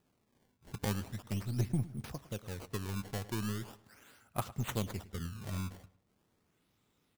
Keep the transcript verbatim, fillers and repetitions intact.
Sobald ich mich ganz in den Fachwerkhaus verloren vorfühle, achtundzwanzig bin. Und